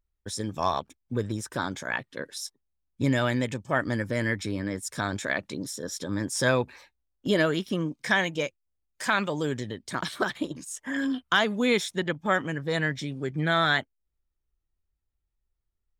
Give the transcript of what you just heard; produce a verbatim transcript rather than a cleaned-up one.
involved with these contractors, you know, and the Department of Energy and its contracting system. And so, you know, it can kind of get convoluted at times. I wish the Department of Energy would not